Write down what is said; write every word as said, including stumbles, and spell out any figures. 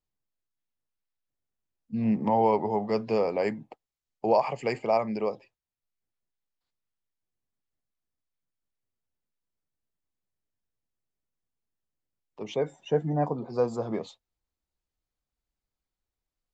مم، هو هو بجد لعيب. هو احرف لعيب في العالم دلوقتي. طب شايف شايف مين هياخد الحذاء الذهبي اصلا؟